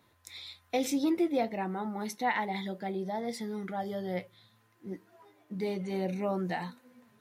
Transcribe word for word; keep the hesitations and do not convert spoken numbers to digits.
El siguiente diagrama muestra a las localidades en un radio de de de Ronda.